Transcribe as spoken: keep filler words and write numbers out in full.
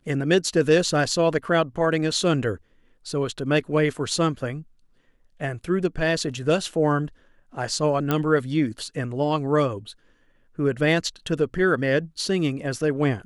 In the midst of this I saw the crowd parting asunder, so as to make way for something, and through the passage thus formed I saw a number of youths in long robes, who advanced to the pyramid, singing as they went.